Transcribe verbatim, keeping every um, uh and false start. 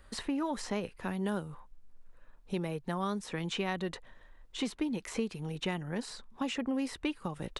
It's for your sake, I know. He made no answer, and she added, She's been exceedingly generous. Why shouldn't we speak of it?